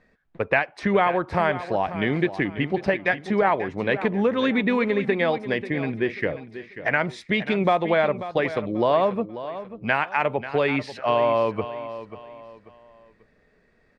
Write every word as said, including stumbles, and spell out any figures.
But that two-hour time two slot, time noon to two, people take that two hours when they could literally be doing anything else and they tune into this show. And I'm speaking, by the way, out of a place of love, not out of a place of